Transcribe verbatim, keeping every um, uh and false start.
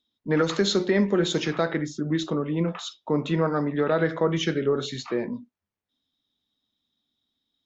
Nello stesso tempo le società che distribuiscono Linux continuano a migliorare il codice dei loro sistemi.